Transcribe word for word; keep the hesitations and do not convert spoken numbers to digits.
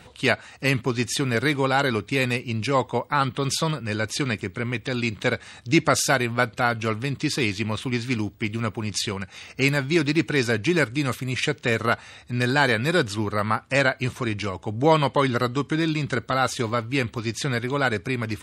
è in posizione regolare, lo tiene in gioco Antonson nell'azione che permette all'Inter di passare in vantaggio al ventiseiesimo sugli sviluppi di una punizione, e in avvio di ripresa Gilardino finisce a terra nell'area nerazzurra ma era in fuorigioco. Buono poi il raddoppio dell'Inter, Palacio va via in posizione regolare prima di